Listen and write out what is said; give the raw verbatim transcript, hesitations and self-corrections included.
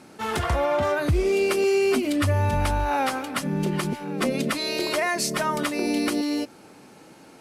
Oh, linda, baby, esta